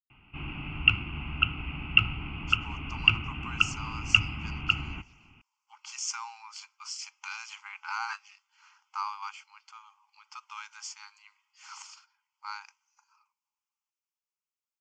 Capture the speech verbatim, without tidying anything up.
Tipo, tomando proporção, assim, vendo que o que são os, os titãs de verdade, tal, eu acho muito, muito doido esse anime. Mas